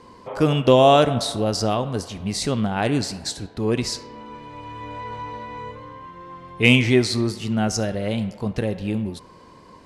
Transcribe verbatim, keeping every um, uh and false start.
que andoram suas almas de missionários e instrutores. Em Jesus de Nazaré encontraríamos